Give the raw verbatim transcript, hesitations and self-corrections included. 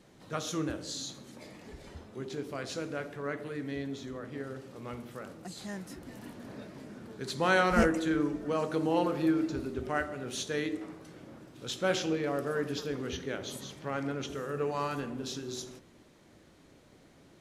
Dasunes, which, if I said that correctly, means you are here among friends. I can't. It's my honor to welcome all of you to the Department of State, especially our very distinguished guests, Prime Minister Erdogan and Missus